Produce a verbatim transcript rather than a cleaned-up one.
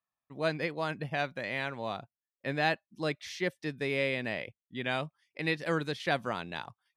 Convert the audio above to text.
when they wanted to have the A N W A, and that like shifted the A N A, you know, and it or the Chevron now.